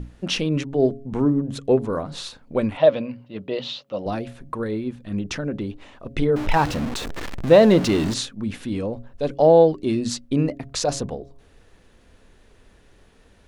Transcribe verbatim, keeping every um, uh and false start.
unchangeable broods over us, when heaven, the abyss, the life, grave, and eternity appear patent, then it is, we feel, that all is inaccessible.